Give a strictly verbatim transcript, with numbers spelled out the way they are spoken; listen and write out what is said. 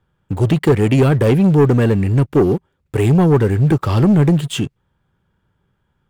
குதிக்க ரெடியா diving board மேல நின்னப்போ பிரேமாவோட ரெண்டு காலும் நடுங்கிச்சு.